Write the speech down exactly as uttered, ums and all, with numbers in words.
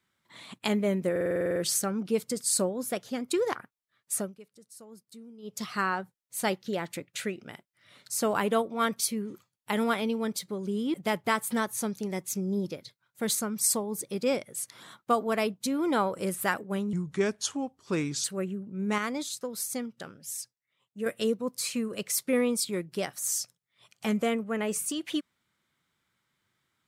And then there's some gifted souls that can't do that. Some gifted souls do need to have psychiatric treatment. So I don't want to, I don't want anyone to believe that that's not something that's needed. For some souls, it is. But what I do know is that when you get to a place where you manage those symptoms, you're able to experience your gifts. And then when I see people